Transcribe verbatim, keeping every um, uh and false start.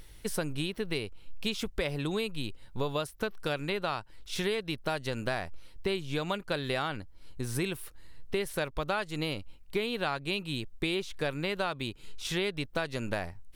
संगीत दे किश पहलुएं गी व्यवस्थत करने दा श्रेय दित्ता जंदा ऐ, ते यमन कल्याण, ज़ीलफ ते सर्पदा जनेह् केईं रागें गी पेश करने दा बी श्रेय दित्ता जंदा ऐ।